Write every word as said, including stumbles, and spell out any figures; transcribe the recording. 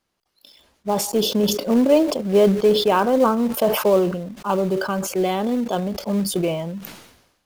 Was dich nicht umbringt, wird dich jahrelang verfolgen, aber du kannst lernen, damit umzugehen.